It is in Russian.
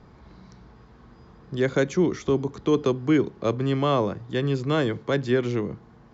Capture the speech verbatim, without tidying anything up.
я хочу чтобы кто то был обнимала я не знаю поддерживаю